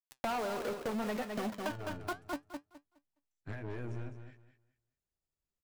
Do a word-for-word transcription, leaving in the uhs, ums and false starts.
Qual? Eu, eu sou uma negação. É mesmo, é?